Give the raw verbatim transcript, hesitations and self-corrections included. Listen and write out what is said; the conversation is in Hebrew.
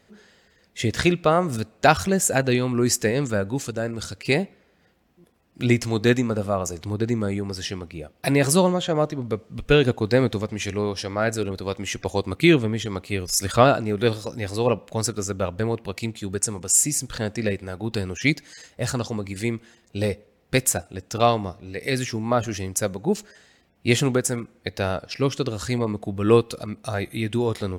שהתחיל פעם ותכלס עד היום לא הסתיים, והגוף עדיין מחכה להתמודד עם הדבר הזה, להתמודד עם האיום הזה שמגיע. אני אחזור על מה שאמרתי בפרק הקודם, לטובת מי שלא שמע את זה, או לטובת מי שפחות מכיר, ומי שמכיר, סליחה, אני, אני אחזור על הקונספט הזה בהרבה מאוד פרקים, כי הוא בעצם הבסיס מבחינתי להתנהגות האנושית, איך אנחנו מגיבים לפצע, לטראומה, לאיזשהו משהו שנמצא בגוף. יש לנו בעצם את השלושת הדרכים המקובלות הידועות לנו,